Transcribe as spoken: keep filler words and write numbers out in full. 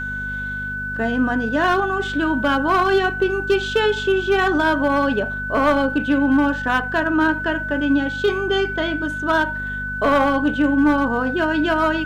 Kai man jaunu šliubavojo, pinti šeši želavojo, ok, džiumo šakar makar, kad nešindai tai bus vak, ok, džiumo ojojoj,